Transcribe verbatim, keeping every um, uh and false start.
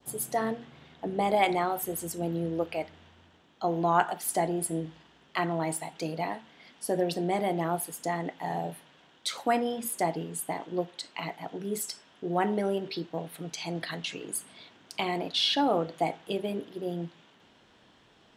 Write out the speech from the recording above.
is done. A meta-analysis is when you look at a lot of studies and analyze that data. So there was a meta-analysis done of twenty studies that looked at at least one million people from ten countries. And it showed that even eating